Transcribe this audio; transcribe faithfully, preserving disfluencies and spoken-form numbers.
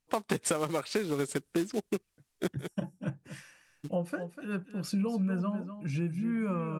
Oh, peut-être ça va marcher, j'aurai cette maison. En fait, en fait pour ce genre de maison, j'ai vu euh,